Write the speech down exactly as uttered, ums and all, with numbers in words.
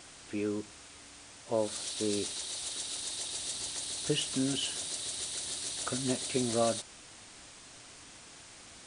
view of the pistons, connecting rod